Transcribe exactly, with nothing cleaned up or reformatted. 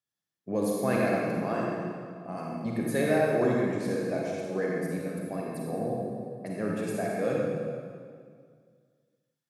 was playing out of its mind. Um, you could say that, or you could just say that that's just the Ravens defense playing its normal, and they're just that good.